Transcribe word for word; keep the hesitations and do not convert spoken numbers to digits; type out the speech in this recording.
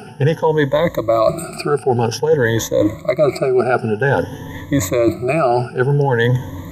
And he called me back about three or four months later, and he said, I got to tell you what happened to Dad. He said, now, every morning,